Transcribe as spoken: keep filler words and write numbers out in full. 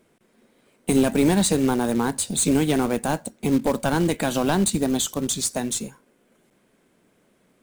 En la primera setmana de maig, si no hi ha novetat, en portaran de casolans i de més consistència.